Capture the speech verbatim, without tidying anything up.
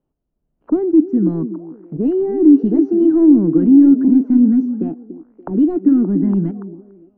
本日も ジェイアール 東日本をご利用くださいましてありがとうございます。